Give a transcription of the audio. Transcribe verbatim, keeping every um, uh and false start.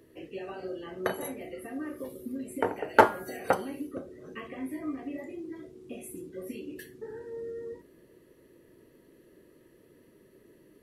El clavado en la montaña de San Marcos, muy cerca de la frontera con México, alcanzar una vida digna es imposible.